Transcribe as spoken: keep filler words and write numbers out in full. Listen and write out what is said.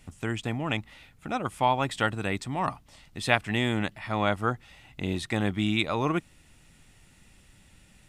Thursday morning for another fall-like start to the day tomorrow. This afternoon, however, is going to be a little bit